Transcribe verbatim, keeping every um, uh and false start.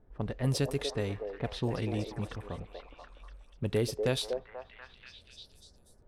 van de N Z X T Capsule Elite microfoon. Met deze test